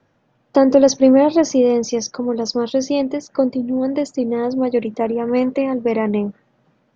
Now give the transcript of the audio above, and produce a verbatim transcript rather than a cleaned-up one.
Tanto las primeras residencias como las más recientes continúan destinadas mayoritariamente al veraneo.